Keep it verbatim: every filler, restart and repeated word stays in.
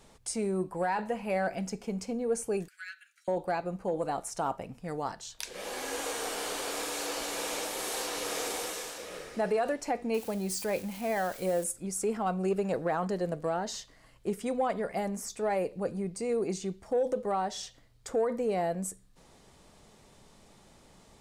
to grab the hair and to continuously grab and pull, grab and pull without stopping. Here, watch. Now the other technique when you straighten hair is, you see how I'm leaving it rounded in the brush? If you want your ends straight, what you do is you pull the brush toward the ends